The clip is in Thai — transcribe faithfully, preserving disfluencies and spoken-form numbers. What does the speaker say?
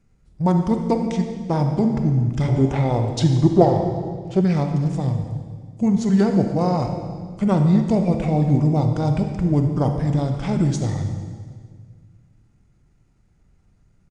มันก็ต้องคิดตามต้นทุนการเดินทางจริงหรือเปล่าใช่ไหมครับคุณผู้ฟังคุณสุริยะบอกว่าขณะนี้กพท.อยู่ระหว่างการทบทวนปรับเพดานค่าโดยสาร